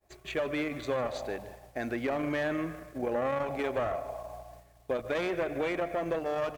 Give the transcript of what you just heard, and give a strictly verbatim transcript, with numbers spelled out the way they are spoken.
shall be exhausted, and the young men will all give up. But they that wait upon the Lord